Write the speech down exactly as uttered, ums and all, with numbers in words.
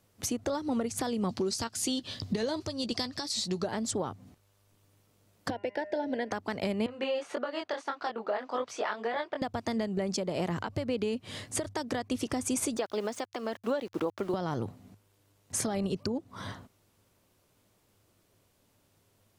telah memeriksa lima puluh saksi dalam penyidikan kasus dugaan suap. K P K telah menetapkan N M B sebagai tersangka dugaan korupsi anggaran pendapatan dan belanja daerah A P B D serta gratifikasi sejak lima September dua ribu dua puluh dua lalu. Selain itu,